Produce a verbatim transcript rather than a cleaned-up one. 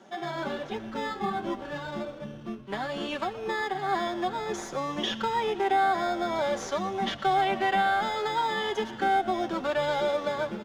На Ивана рано солнышко играло, солнышко играло, девка воду брала.